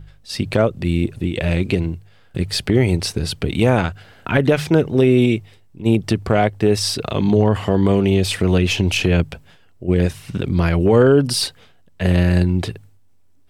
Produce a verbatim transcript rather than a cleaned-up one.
seek out the, the egg and experience this. But yeah, I definitely need to practice a more harmonious relationship with my words and